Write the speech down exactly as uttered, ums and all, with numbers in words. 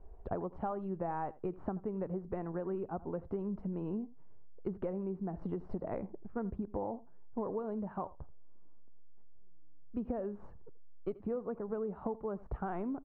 I will tell you that it's something that has been really uplifting to me, is getting these messages today from people who are willing to help. Because it feels like a really hopeless time